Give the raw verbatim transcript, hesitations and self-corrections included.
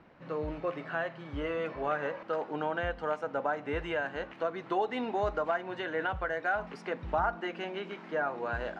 तो उनको दिखाया कि ये हुआ है, तो उन्होंने थोड़ा सा दवाई दे दिया है। तो अभी दो दिन वो दवाई मुझे लेना पड़ेगा, उसके बाद देखेंगे कि क्या हुआ है।